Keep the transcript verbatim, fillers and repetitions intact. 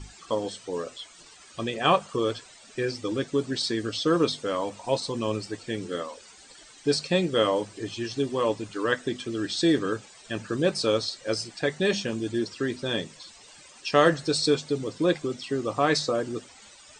calls for it. On the output is the liquid receiver service valve, also known as the king valve. This king valve is usually welded directly to the receiver and permits us, as the technician, to do three things. Charge the system with liquid through the high side with